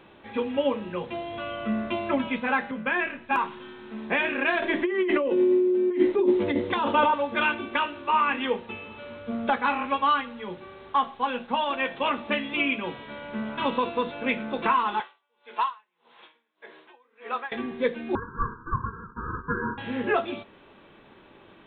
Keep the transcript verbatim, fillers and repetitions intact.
Un mondo non ci sarà più Berta e Re Pipino, e tutti casaranno gran calvario, da Carlo Magno a Falcone e Borsellino. Lo sottoscritto cala si pare e scorre la mente e fu la vista